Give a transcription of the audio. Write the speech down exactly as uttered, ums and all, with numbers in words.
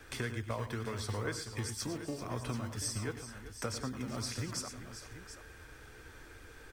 Der gebaute Rolls-Royce ist so hochautomatisiert, dass man ihn als Links